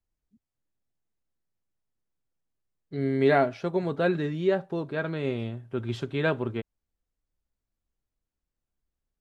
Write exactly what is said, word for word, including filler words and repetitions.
Mm, Mirá, yo como tal de días puedo quedarme lo que yo quiera porque